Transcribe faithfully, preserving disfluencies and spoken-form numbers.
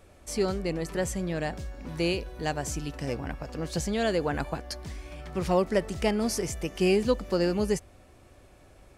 de Nuestra Señora de la Basílica de Guanajuato, Nuestra Señora de Guanajuato. Por favor, platícanos este, qué es lo que podemos decir.